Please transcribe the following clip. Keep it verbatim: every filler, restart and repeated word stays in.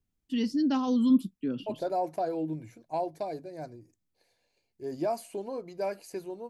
süresini daha uzun tut diyorsun. Total altı ay olduğunu düşün. altı ayda yani e, yaz sonu bir dahaki sezonun